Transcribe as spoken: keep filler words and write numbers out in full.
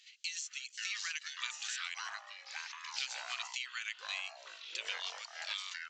is the theoretical web designer doesn't want to theoretically develop um,